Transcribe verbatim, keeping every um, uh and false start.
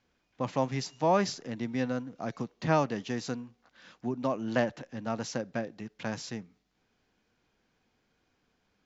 But from his voice and demeanor, I could tell that Jason would not let another setback depress him.